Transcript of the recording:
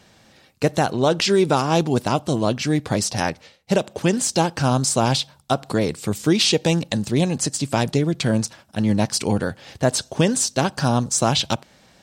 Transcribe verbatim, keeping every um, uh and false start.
Get that luxury vibe without the luxury price tag. Hit up quince.com slash upgrade for free shipping and three sixty-five day returns on your next order. That's quince.com slash upgrade.